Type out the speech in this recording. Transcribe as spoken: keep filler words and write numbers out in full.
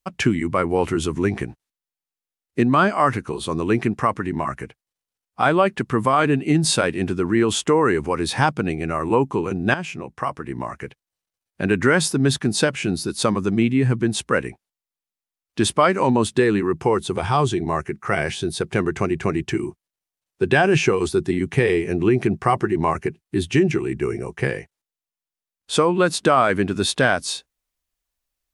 Brought to you by Walters of Lincoln. In my articles on the Lincoln property market, I like to provide an insight into the real story of what is happening in our local and national property market and address the misconceptions that some of the media have been spreading. Despite almost daily reports of a housing market crash since September twenty twenty-two, the data shows that the U K and Lincoln property market is gingerly doing okay. So let's dive into the stats.